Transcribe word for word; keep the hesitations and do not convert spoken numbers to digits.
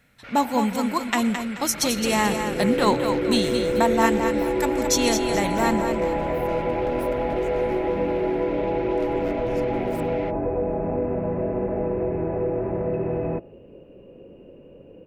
bao gồm Vương quốc Anh, Australia, Ấn Độ, Bỉ, Ba Lan, Campuchia, Đài Loan.